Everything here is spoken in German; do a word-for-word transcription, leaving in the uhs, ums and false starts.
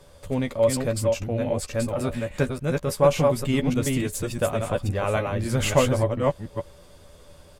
Elektronik auskennt, noch Strom auskennt. Also das, das, das war schon gegeben, dass die jetzt nicht einfach ein Jahr lang in dieser Scheune hocken.